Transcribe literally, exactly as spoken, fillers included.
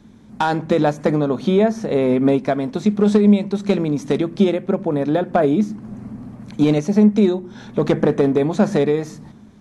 ante las tecnologías, eh, medicamentos y procedimientos que el Ministerio quiere proponerle al país, y en ese sentido lo que pretendemos hacer es